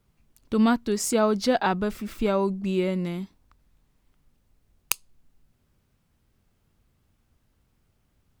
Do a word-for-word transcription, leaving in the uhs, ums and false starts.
Tomatosiawo dze abe fifia wogbi ene.